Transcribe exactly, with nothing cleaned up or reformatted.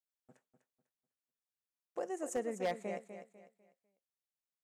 Puedes hacer el viaje